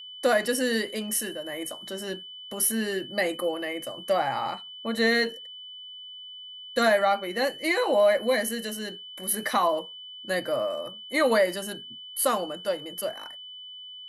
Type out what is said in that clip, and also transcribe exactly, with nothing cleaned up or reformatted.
对，就是英式的那一种，就是不是美国那一种。对啊，我觉得对 rugby，但因为我我也是就是不是靠那个，因为我也就是算我们队里面最矮。